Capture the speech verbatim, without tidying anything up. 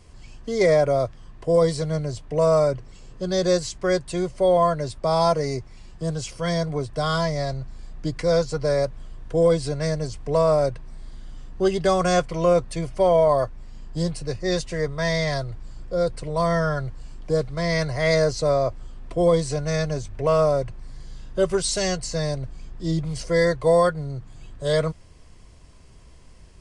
He had a poison in his blood, and it had spread too far in his body, and his friend was dying because of that poison in his blood. Well, you don't have to look too far into the history of man uh, to learn that man has a poison in his blood. Ever since in Eden's fair garden, Adam